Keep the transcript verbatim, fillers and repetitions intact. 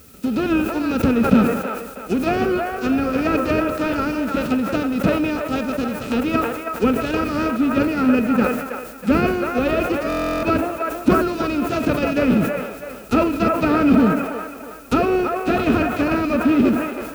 تضل أمة الإسلام. ودل النوعيات دل كان عنهم شيخ الإسلام ابن تيمية طائفة الاتحادية والكلام عام في جميع أهل البدع. قال ويجب كل من انتسب إليه أو ذب عنه أو كره الكلام فيه